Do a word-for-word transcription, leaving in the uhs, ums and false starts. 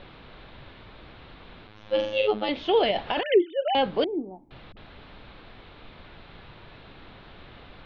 Спасибо большое, оранжевое было.